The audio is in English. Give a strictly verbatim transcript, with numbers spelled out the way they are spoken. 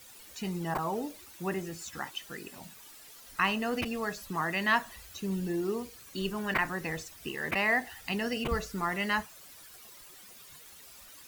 to know what is a stretch for you. I know that you are smart enough to move even whenever there's fear there. I know that you are smart enough